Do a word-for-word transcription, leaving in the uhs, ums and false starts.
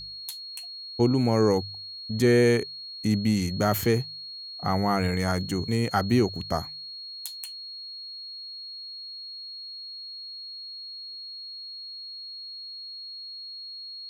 Olúmọ Rock jẹ́ ibi ìgbafẹ́ àwọn arìnrìn-àjò ní Abẹ́òkúta.